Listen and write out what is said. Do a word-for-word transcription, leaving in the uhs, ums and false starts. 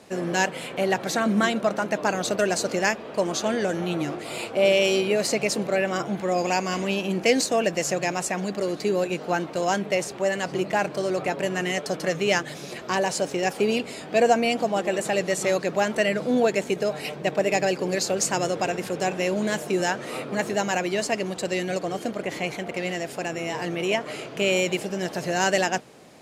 redundar en las personas más importantes para nosotros en la sociedad, como son los niños. Eh, yo sé que es un programa, un programa muy intenso, les deseo que además sea muy productivo y cuanto antes puedan aplicar todo lo que aprendan en estos tres días a la sociedad civil, pero también como alcaldesa les deseo que puedan tener un huequecito después de que acabe el Congreso el sábado para disfrutar de una ciudad, una ciudad maravillosa que muchos de ellos no lo conocen porque hay gente que viene de fuera de Almería, que disfruten de nuestra ciudad, de la gastronomía.